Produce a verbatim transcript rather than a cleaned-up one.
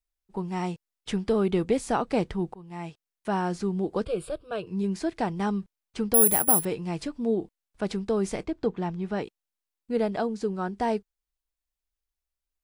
của ngài. Chúng tôi đều biết rõ kẻ thù của ngài, và dù mụ có thể rất mạnh nhưng suốt cả năm, chúng tôi đã bảo vệ ngài trước mụ, và chúng tôi sẽ tiếp tục làm như vậy. Người đàn ông dùng ngón tay